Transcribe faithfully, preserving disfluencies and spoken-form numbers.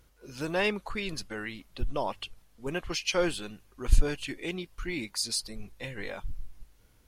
The name Queensberry did not, when it was chosen, refer to any pre-existing area.